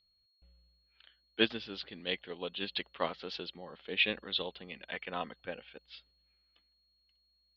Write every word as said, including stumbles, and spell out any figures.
Businesses can make their logistic processes more efficient, resulting in economic benefits.